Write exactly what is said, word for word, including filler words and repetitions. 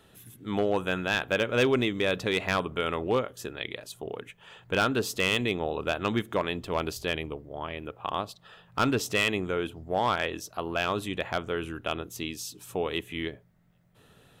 more than that. They don't, they wouldn't even be able to tell you how the burner works in their gas forge. But understanding all of that, and we've gone into understanding the why in the past, understanding those whys allows you to have those redundancies for if you